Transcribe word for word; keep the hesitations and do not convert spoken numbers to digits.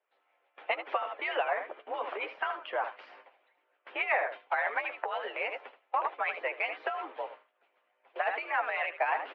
and popular movie soundtracks. Here are my full list of my second songbook. Latin American